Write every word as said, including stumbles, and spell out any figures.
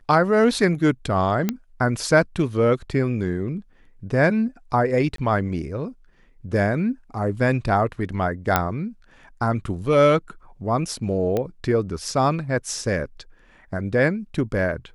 I rose in good time and set to work till noon. Then I ate my meal. Then I went out with my gun, and to work once more till the sun had set, and then to bed.